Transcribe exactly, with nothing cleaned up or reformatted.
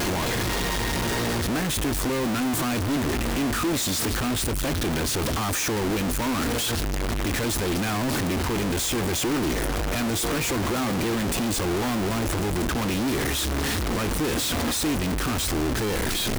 water. Masterflow ninety-five hundred increases the cost-effectiveness of offshore wind farms, because they now can be put into service earlier, and the special grout guarantees a long life of over twenty years, like this, saving costly repairs.